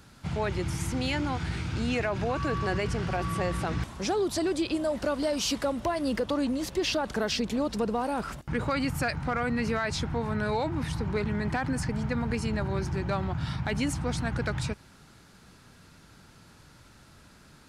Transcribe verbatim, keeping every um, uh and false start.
Ходят в смену и работают над этим процессом. Жалуются люди и на управляющие компании, которые не спешат крошить лед во дворах. Приходится порой надевать шипованную обувь, чтобы элементарно сходить до магазина возле дома. Один сплошной каток.